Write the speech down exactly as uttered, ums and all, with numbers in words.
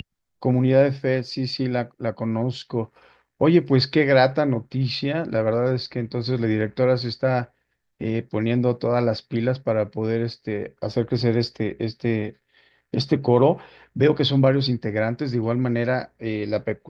Comunidad de Fe, sí, sí, la, la conozco. Oye, pues qué grata noticia. La verdad es que entonces la directora se está eh, poniendo todas las pilas para poder este, hacer crecer este, este, este coro. Veo que son varios integrantes. De igual manera, eh, la